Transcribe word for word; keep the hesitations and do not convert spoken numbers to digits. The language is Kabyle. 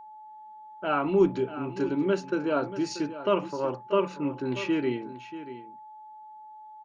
Aɛmud n tlemmast ad iɛeddi si ṭṭerf ɣer ṭṭerf n tencirin.